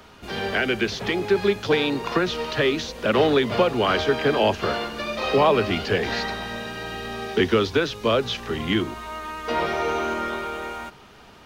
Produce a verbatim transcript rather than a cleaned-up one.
And a distinctively clean, crisp taste that only Budweiser can offer. Quality taste. Because this Bud's for you.